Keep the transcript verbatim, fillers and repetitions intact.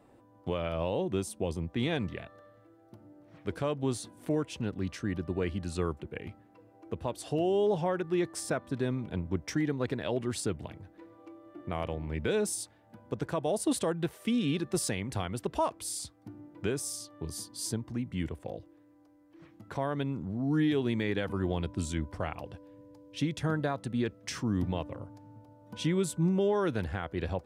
Well, this wasn't the end yet. The cub was fortunately treated the way he deserved to be. The pups wholeheartedly accepted him and would treat him like an elder sibling. Not only this, but the cub also started to feed at the same time as the pups. This was simply beautiful. Carmen really made everyone at the zoo proud. She turned out to be a true mother. She was more than happy to help